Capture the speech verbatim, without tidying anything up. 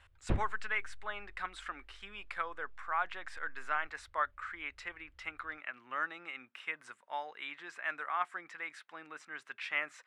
Support for Today Explained comes from KiwiCo. Their projects are designed to spark creativity, tinkering, and learning in kids of all ages, and they're offering Today Explained listeners the chance